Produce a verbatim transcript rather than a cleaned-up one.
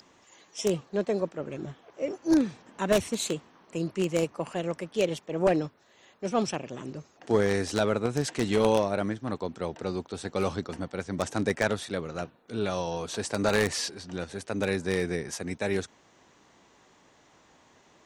Sí, no tengo problema. Eh, a veces sí, te impide coger lo que quieres, pero bueno, nos vamos arreglando. Pues la verdad es que yo ahora mismo no compro productos ecológicos, me parecen bastante caros y la verdad los estándares, los estándares de, de sanitarios